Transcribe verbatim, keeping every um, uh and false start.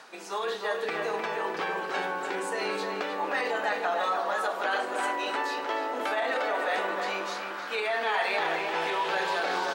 Hoje, dia trinta e um de outubro de dois mil e dezesseis, o mês já está acabando, mas a frase é a seguinte: um velho provérbio diz que é na arena que o gladiador